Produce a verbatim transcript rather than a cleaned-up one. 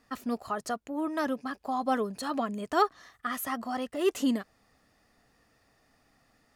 आफ्नो खर्च पूर्ण रूपमा कभर हुन्छ भन्ने त आशा गरेकै थिइनँ।